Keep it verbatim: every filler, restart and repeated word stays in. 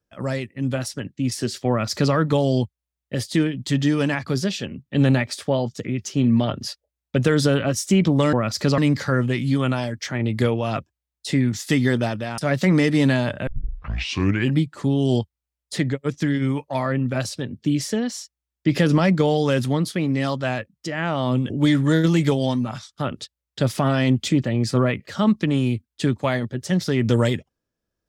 right investment thesis for us, because our goal is to to do an acquisition in the next twelve to eighteen months. But there's a, a steep learning for us because our learning curve that you and I are trying to go up to figure that out. So I think maybe in a, a it'd be cool to go through our investment thesis, because my goal is once we nail that down, we really go on the hunt to find two things: the right company to acquire and potentially the right